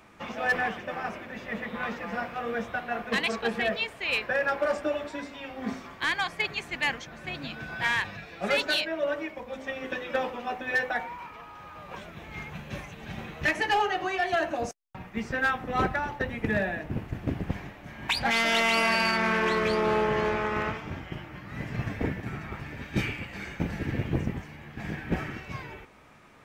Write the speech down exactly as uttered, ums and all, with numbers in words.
Aneško, sedni si. To je naprosto luxusní vůz. Ano, sedni si, Beruško, sedni. Tak, sedni. Ono loni, pokud si to někdo pamatuje, tak... Tak se toho nebojí ani letos. Když se nám flákáte někde, tak